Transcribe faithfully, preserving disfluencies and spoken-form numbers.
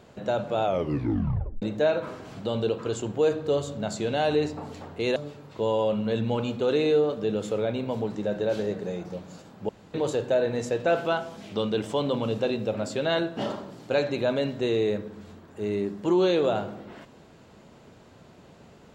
Etapa militar, donde los presupuestos nacionales eran con el monitoreo de los organismos multilaterales de crédito. Volvemos a estar en esa etapa donde el Fondo Monetario Internacional prácticamente eh, prueba